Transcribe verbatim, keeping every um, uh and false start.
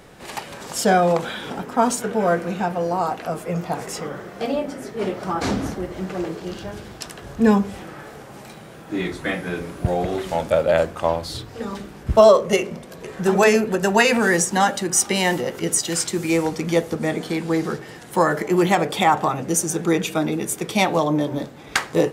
So across the board, we have a lot of impacts here. Any anticipated costs with implementation? No. The expanded roles, won't that add costs? No. Well, the, the, wa the waiver is not to expand it. It's just to be able to get the Medicaid waiver for our, it would have a cap on it. This is a bridge funding. It's the Cantwell Amendment that